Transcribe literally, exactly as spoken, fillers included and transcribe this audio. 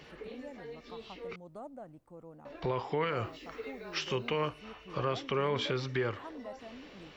плохое, что то расстроился Сбер.